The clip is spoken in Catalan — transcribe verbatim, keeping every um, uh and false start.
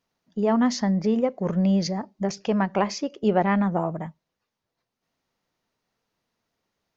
Hi ha una senzilla cornisa d'esquema clàssic i barana d'obra.